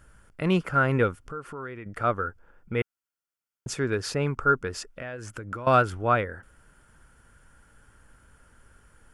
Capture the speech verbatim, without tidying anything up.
Any kind of perforated cover may answer the same purpose as the gauze wire.